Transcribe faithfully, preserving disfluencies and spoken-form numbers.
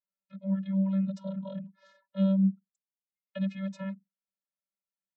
already all in the timeline. Um, and if you attack